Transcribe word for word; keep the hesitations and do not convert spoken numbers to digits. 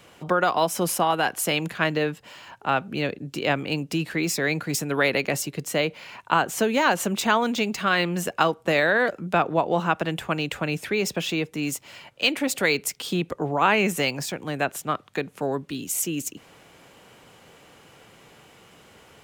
Alberta also saw that same kind of, uh, you know, de- um, in decrease or increase in the rate, I guess you could say. Uh, so yeah, some challenging times out there, but what will happen in twenty twenty-three, especially if these interest rates keep rising, certainly that's not good for B C's